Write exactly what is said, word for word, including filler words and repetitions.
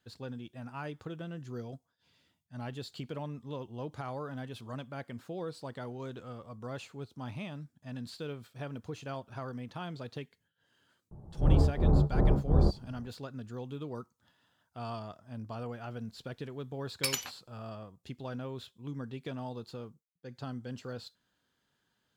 Just let it eat. And I put it in a drill, and I just keep it on low, low power, and I just run it back and forth like I would a, a brush with my hand. And instead of having to push it out however many times, I take twenty seconds back and forth, and I'm just letting the drill do the work. Uh, and by the way, I've inspected it with borescopes. Uh, people I know, Lou Merdeka and all, that's a big time bench rest